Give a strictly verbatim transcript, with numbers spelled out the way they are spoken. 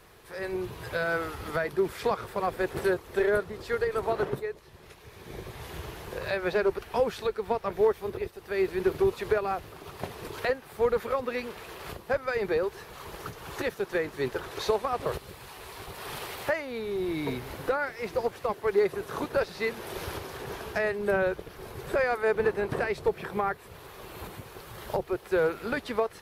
En uh, wij doen verslag vanaf het uh, traditionele waddenweekend. Uh, en we zijn op het oostelijke wad aan boord van Drifter tweeëntwintig Dolce Bella. En voor de verandering hebben wij in beeld Drifter tweeëntwintig Salvator. Hey, daar is de opstapper, die heeft het goed naar zijn zin. En uh, nou ja, we hebben net een tijdstopje gemaakt op het uh, Lutjewad.